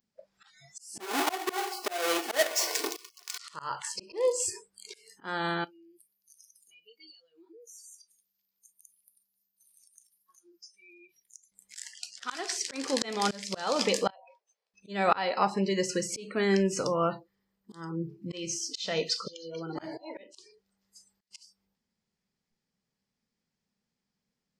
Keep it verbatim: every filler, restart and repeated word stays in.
Some of my favourite heart stickers. Um, maybe the yellow ones. Um, to kind of sprinkle them on as well, a bit like, you know, I often do this with sequins, or um, these shapes clearly are one of my favourites.